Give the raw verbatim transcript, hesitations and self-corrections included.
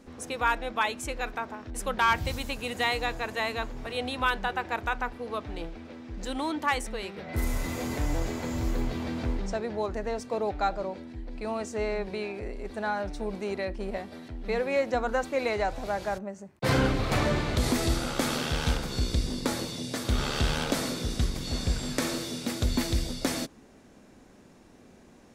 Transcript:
उसके बाद में बाइक से करता था। इसको डांटते भी थे, गिर जाएगा कर जाएगा, पर ये नहीं मानता था, करता था खूब। अपने जुनून था इसको एक। सभी बोलते थे उसको रोका करो, क्यों इसे भी इतना छूट दी रखी है, फिर भी ये जबरदस्ती ले जाता था घर में से।